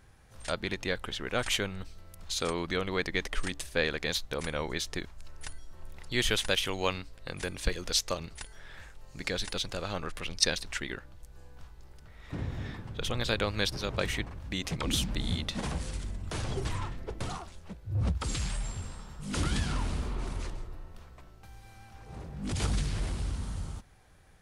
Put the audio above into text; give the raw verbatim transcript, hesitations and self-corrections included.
ability accuracy reduction, so the only way to get crit fail against Domino is to use your special one and then fail the stun, because it doesn't have a one hundred percent chance to trigger. So as long as I don't mess this up, I should beat him on speed.